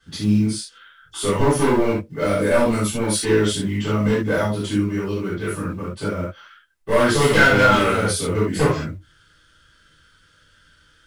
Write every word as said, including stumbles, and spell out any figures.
teens. So hopefully we'll, uh, the elements won't scare us in Utah. Maybe the altitude will be a little bit different, but uh, Barney's so, kind of, uh, so he'll be fine.